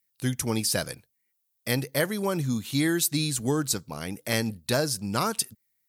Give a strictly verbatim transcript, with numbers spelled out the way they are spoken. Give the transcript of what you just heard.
through twenty-seven. And everyone who hears these words of mine and does not